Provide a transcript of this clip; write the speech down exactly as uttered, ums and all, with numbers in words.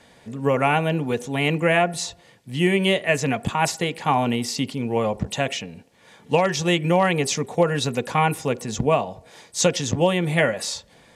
Rhode Island with land grabs, viewing it as an apostate colony seeking royal protection, largely ignoring its recorders of the conflict as well, such as William Harris,